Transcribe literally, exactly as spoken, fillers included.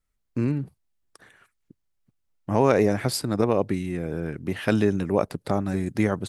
امم هو يعني حاسس ان ده بقى بي بيخلي ان الوقت بتاعنا يضيع